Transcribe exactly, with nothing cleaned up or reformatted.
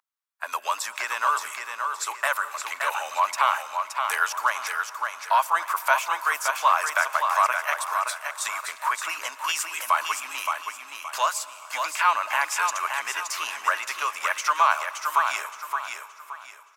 And the ones who get in early, get in early, so everyone so can go home on time. On time. There's Grainger, there's Grainger, offering professional-grade supplies backed by product experts, so you can quickly and easily find what you need. Plus, you can count on access to a committed team ready to go the extra mile for you.